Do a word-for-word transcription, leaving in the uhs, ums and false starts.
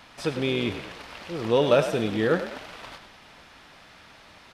It took me a little less than a year.